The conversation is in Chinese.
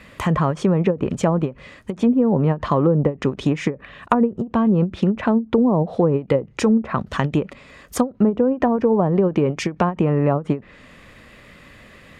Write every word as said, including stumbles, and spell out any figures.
探讨新闻热点焦点。那今天我们要讨论的主题是二零一八年平昌冬奥会的中场盘点，从每周一到周晚六点至八点了解